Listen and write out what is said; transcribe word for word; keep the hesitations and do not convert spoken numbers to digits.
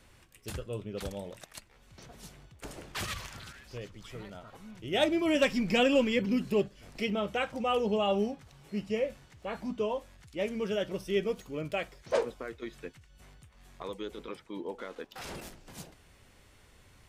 Teď to mi to pomohlo. To je pičovina. Jak mi môže takým Galilom jebnúť do... Keď mám takú malú hlavu, vidíte? Takúto, jak mi môže dať proste jednotku, len tak. Môžeme spraviť to isté. Ale bude to trošku okáteť.